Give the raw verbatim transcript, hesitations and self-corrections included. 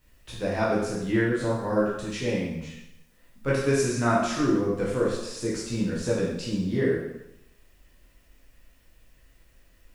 The habits of years are hard to change, but this is not true of the first sixteen or seventeen years.